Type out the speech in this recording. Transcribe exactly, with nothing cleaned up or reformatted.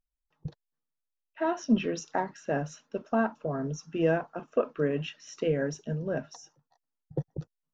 Passengers access the platforms via a footbridge, stairs and lifts.